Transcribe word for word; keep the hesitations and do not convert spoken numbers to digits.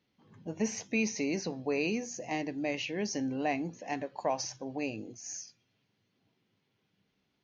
This species weighs and measures in length and across the wings.